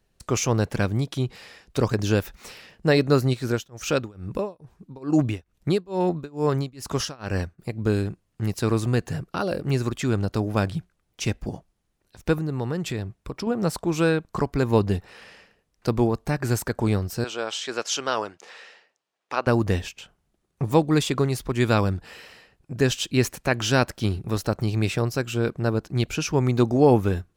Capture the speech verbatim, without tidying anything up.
Skoszone trawniki, trochę drzew. Na jedno z nich zresztą wszedłem, bo, bo lubię. Niebo było niebiesko-szare, jakby nieco rozmyte, ale nie zwróciłem na to uwagi. Ciepło. W pewnym momencie poczułem na skórze krople wody. To było tak zaskakujące, że aż się zatrzymałem. Padał deszcz. W ogóle się go nie spodziewałem. Deszcz jest tak rzadki w ostatnich miesiącach, że nawet nie przyszło mi do głowy,